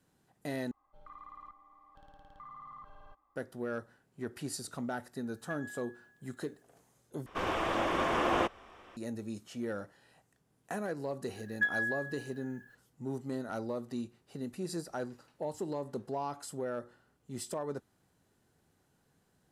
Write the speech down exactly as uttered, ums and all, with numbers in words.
and where your pieces come back at the end of the turn, so you could at the end of each year. And I love the hidden. I love the hidden movement. I love the hidden pieces. I also love the blocks where you start with a